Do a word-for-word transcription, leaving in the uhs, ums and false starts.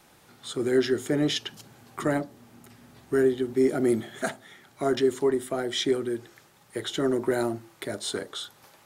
So there's your finished crimp, ready to be, I mean, R J forty-five shielded external ground Cat six.